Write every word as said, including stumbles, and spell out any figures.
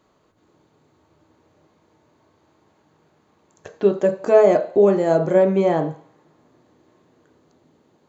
кто такая оля абрамян